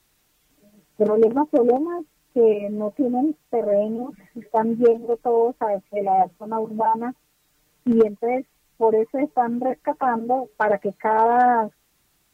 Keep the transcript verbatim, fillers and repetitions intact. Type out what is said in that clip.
Problemas, problemas que no tienen terrenos, están yendo todos hacia la zona urbana y entonces por eso están rescatando para que cada